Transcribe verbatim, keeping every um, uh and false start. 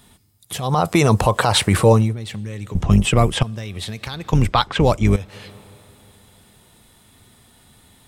Tom, I've been on podcasts before and you've made some really good points about Tom Davies, and it kind of comes back to what you were